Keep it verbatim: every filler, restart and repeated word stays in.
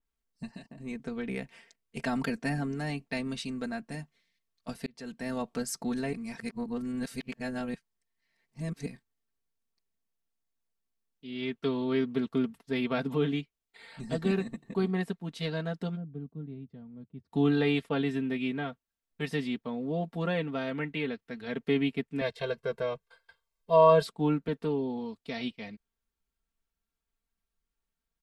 ये तो बढ़िया है। एक काम करते हैं हम ना, एक टाइम मशीन बनाते हैं और फिर चलते हैं वापस स्कूल लाइफ या फिर गूगल फिर क्या नाम है फिर। ये तो ये बिल्कुल सही बात बोली। अगर कोई मेरे से पूछेगा ना तो मैं बिल्कुल यही चाहूँगा कि स्कूल लाइफ वाली ज़िंदगी ना फिर से जी पाऊँ। वो पूरा एनवायरनमेंट ही लगता है, घर पे भी कितना अच्छा लगता था और स्कूल पे तो क्या ही कहना।